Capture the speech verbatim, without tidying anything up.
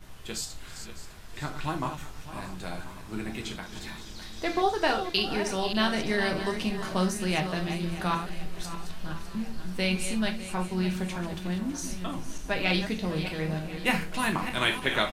Just, just climb up, and uh, we're going to get you back to town. They're both about eight years old now that you're looking closely at them, and you've got. They seem like probably fraternal twins. Oh. But yeah, you could totally carry them. Yeah, climb up. And I pick up